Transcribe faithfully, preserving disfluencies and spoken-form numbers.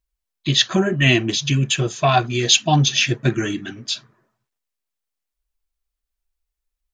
Its current name is due to a five-year sponsorship agreement.